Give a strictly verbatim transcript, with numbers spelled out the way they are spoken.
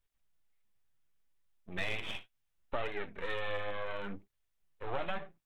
ماشي. طيب آه ولد